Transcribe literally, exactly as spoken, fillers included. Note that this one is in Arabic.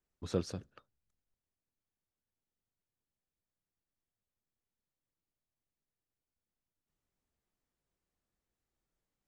مسلسل.